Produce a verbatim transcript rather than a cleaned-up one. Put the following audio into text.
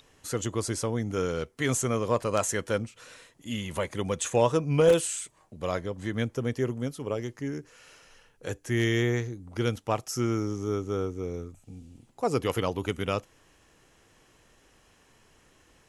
O Sérgio Conceição ainda pensa na derrota de há sete anos e vai querer uma desforra, mas o Braga, obviamente, também tem argumentos. O Braga que até grande parte, de, de, de, quase até ao final do campeonato,